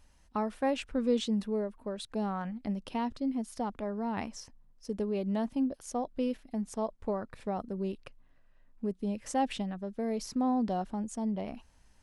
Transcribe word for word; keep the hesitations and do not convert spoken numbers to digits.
Our fresh provisions were of course gone, and the captain had stopped our rice, so that we had nothing but salt beef and salt pork throughout the week, with the exception of a very small duff on Sunday.